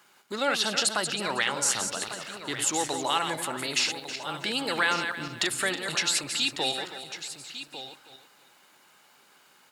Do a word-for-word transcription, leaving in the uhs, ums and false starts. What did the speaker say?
We learn a ton just by being around somebody. We absorb a lot of information. On being around different, interesting people,